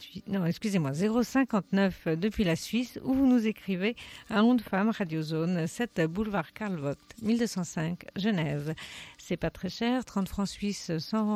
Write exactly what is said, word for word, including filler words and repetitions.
non, excusez-moi, zéro cinquante-neuf depuis la Suisse, où vous nous écrivez à Ondes Femmes, Radio Zone, sept boulevard Karl Vogt, mille deux cent cinq, Genève. C'est pas très cher, trente francs suisses sans